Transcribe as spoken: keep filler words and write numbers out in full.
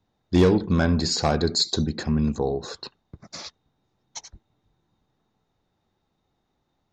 The old man decided to become involved.